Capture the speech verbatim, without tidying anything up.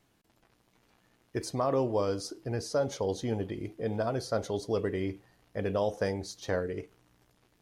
Its motto was "In essentials unity, in non-essentials liberty, and in all things charity".